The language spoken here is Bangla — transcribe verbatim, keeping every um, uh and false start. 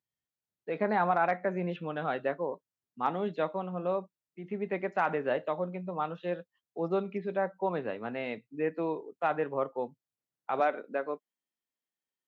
তো এখানে আমার আরেকটা জিনিস মনে হয়, দেখো মানুষ যখন হলো পৃথিবী থেকে চাঁদে যায় তখন কিন্তু মানুষের ওজন কিছুটা কমে যায়, মানে যেহেতু চাঁদের ভর কম। আবার দেখো